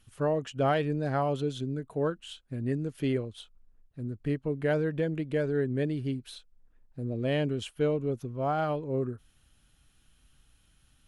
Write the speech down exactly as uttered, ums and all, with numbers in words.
Frogs died in the houses, in the courts, and in the fields. And the people gathered them together in many heaps, and the land was filled with a vile odor.